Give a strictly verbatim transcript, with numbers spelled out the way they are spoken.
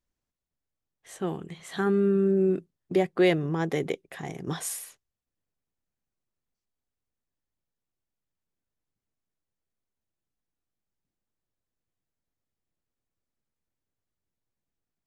そうね。さんびゃくえんまでで買えます。